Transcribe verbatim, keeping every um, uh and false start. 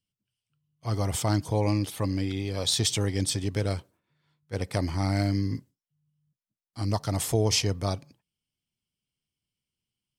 I got a phone call and from my uh, sister again, said, you better better come home. I'm not going to force you, but